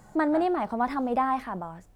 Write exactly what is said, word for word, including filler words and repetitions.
มันไม่ได้หมายความว่าทำไม่ได้ค่ะบอส